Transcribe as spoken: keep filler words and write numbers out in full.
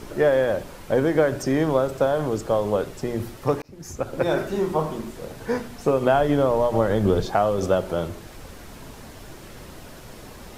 Yeah, yeah. I think our team last time was called what? Team fucking suck. Yeah, team fucking suck. So now you know a lot more English. How has that been?